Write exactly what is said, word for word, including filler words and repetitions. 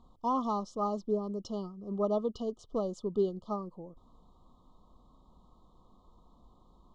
Our house lies beyond the town, and whatever takes place will be in Concord.